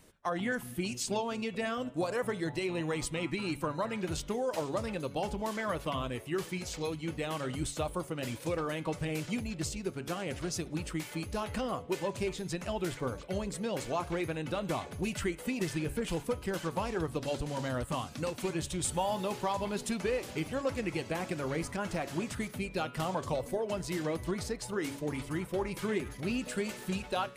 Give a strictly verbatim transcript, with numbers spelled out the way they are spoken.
Are your feet slowing you down? Whatever your daily race may be, from running to the store or running in the Baltimore Marathon, if your feet slow you down or you suffer from any foot or ankle pain, you need to see the podiatrist at we treat feet dot com. With locations in Eldersburg, Owings Mills, Lock Raven, and Dundalk, We Treat Feet is the official foot care provider of the Baltimore Marathon. No foot is too small, no problem is too big. If you're looking to get back in the race, contact we treat feet dot com or call four one zero, three six three, four three four three. we treat feet dot